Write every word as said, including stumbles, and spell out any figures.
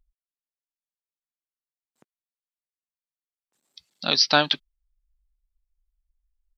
Now it's time to